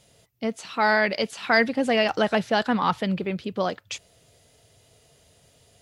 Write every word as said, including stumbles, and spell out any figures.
It's hard. It's hard because like I like I feel like I'm often giving people like tr-